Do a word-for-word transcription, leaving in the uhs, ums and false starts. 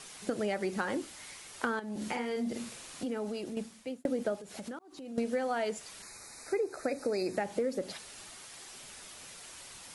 consistently every time. Um, and, you know, we, we basically built this technology, and we realized pretty quickly that there's a